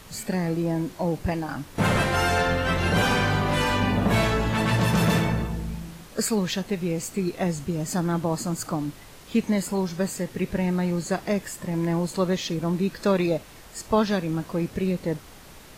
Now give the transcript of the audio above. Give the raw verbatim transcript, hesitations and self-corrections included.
Australian Opena. Slušate vijesti S B S-a na bosanskom. Hitne službe se pripremaju za ekstremne uslove širom Viktorije s požarima koji prijete